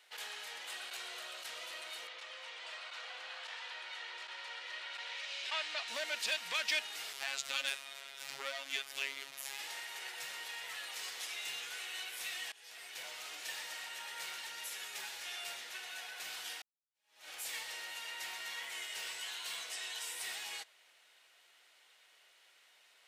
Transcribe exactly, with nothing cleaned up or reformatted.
Unlimited Budget has done it brilliantly.